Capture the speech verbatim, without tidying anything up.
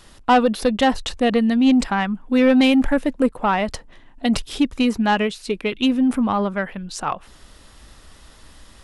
I would suggest that in the meantime we remain perfectly quiet, and keep these matters secret even from Oliver himself.